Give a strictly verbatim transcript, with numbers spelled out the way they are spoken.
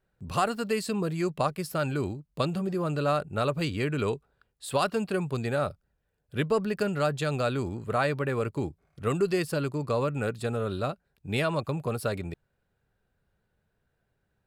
భారతదేశం మరియు పాకిస్తాన్లు పంతొమ్మిది వందల నలభై ఏడులో స్వాతంత్ర్యం పొందినా, రిపబ్లికన్ రాజ్యాంగాలు వ్రాయబడే వరకు రెండు దేశాలకు గవర్నర్ జనరల్ల నియామకం కొనసాగింది.